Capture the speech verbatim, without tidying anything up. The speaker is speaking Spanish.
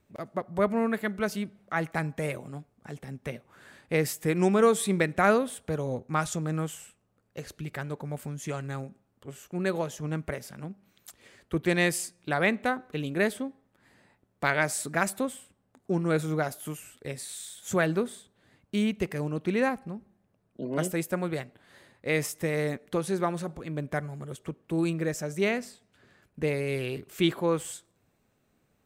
voy a poner un ejemplo así al tanteo, ¿no? Al tanteo. Este, números inventados, pero más o menos explicando cómo funciona un, pues, un negocio, una empresa, ¿no? Tú tienes la venta, el ingreso, pagas gastos, uno de esos gastos es sueldos y te queda una utilidad, ¿no? Uh-huh. Hasta ahí estamos bien. Este, entonces vamos a inventar números. Tú, tú ingresas diez, de fijos